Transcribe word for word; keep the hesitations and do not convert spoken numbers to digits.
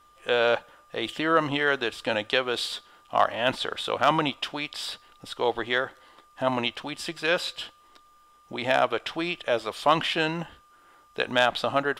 uh, a theorem here that's going to give us our answer. So how many tweets, let's go over here, how many tweets exist? We have a tweet as a function that maps one hundred